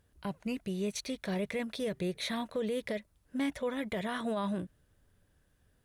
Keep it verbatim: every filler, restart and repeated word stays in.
अपने पीएचडी कार्यक्रम की अपेक्षाओं को लेकर मैं थोड़ा डरा हुआ हूँ।